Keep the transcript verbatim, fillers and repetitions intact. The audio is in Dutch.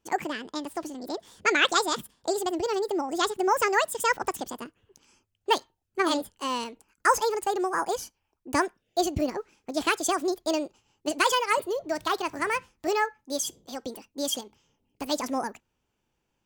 is ook gedaan. En dat stoppen ze er niet in. Maar Mark, jij zegt, Elisabeth en Bruno zijn niet de mol. Dus jij zegt, de mol zou nooit zichzelf op dat schip zetten. Nee. Waarom niet? Uh, als een van de twee de mol al is, dan is het Bruno. Want je gaat jezelf niet in een... Wij zijn eruit nu, door het kijken naar het programma. Bruno, die is heel pinter. Die is slim. Dat weet je als mol ook.